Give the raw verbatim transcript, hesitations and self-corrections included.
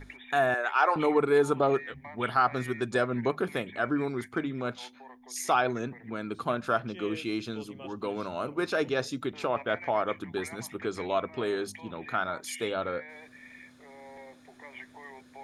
And I don't know what it is about what happens with the Devin Booker thing. Everyone was pretty much silent when the contract negotiations were going on, which I guess you could chalk that part up to business because a lot of players, you know, kind of stay out of